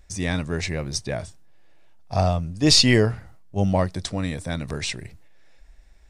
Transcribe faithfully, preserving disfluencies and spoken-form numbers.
It's the anniversary of his death. Um, this year will mark the twentieth anniversary.